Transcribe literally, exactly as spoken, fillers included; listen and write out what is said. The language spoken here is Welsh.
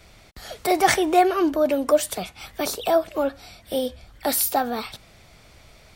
Dydych chi ddim yn bod yn gwrtais, felly ewch nôl i ystafell.